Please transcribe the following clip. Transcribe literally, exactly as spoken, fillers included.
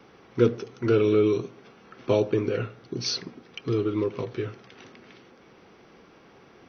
got got a little pulp in there. It's a little bit more pulpier.